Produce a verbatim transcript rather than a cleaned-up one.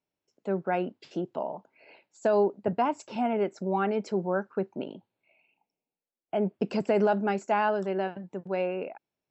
the right people. So the best candidates wanted to work with me. And because they loved my style or they loved the way